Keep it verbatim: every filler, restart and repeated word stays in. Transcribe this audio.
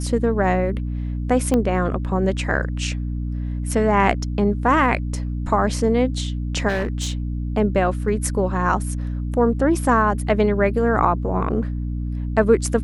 to the road facing down upon the church, so that, in fact, parsonage, church, and Belfried Schoolhouse formed three sides of an irregular oblong, of which the